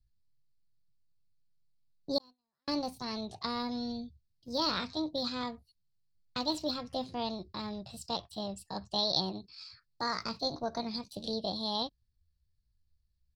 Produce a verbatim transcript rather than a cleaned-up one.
Yeah, I understand. Um, yeah, I think we have, I guess we have different um perspectives of dating, but I think we're gonna have to leave it here.